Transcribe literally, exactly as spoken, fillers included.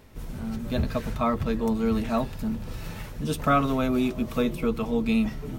Um, getting a couple power play goals really helped, and I'm just proud of the way we, we played throughout the whole game.